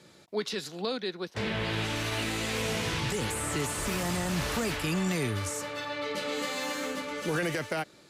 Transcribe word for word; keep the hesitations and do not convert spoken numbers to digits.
which is loaded with... This is C N N Breaking News. We're going to get back.